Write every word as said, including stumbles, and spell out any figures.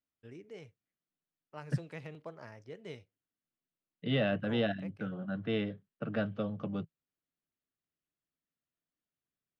Beli deh, langsung ke handphone aja deh. Iya, tapi ya Komplek itu, ya. nanti tergantung kebut